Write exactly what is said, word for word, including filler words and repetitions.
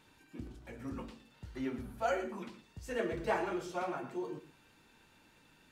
I don't know. You're very good. Say them again, I'm sorry, I'm doing.